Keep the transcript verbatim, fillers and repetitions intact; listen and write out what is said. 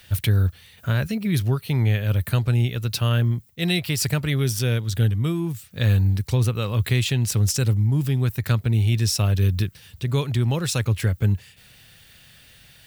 after uh, I think he was working at a company at the time. In any case, the company was uh, was going to move and close up that location. So instead of moving with the company, he decided to go out and do a motorcycle trip. And